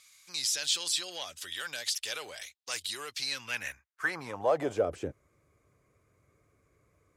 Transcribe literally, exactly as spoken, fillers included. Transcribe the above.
Essentials you'll want for your next getaway, like European linen, premium luggage option.